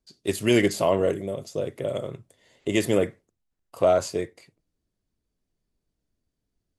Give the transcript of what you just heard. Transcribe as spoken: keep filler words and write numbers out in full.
It's really good songwriting though. It's like um, it gives me like classic